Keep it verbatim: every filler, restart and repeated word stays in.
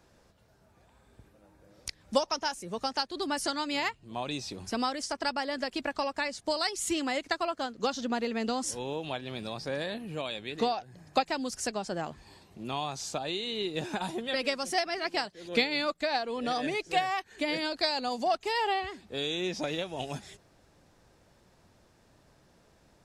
Vou contar sim, vou contar tudo, mas seu nome é? Maurício. Seu Maurício está trabalhando aqui para colocar a Expo lá em cima, ele que está colocando. Gosta de Marília Mendonça? Ô, oh, Marília Mendonça é joia, beleza. Qual, qual que é a música que você gosta dela? Nossa, aí... aí minha... Peguei você, mas aquela. Quem eu quero não é, me é. quer, quem eu quero não vou querer. Isso aí é bom.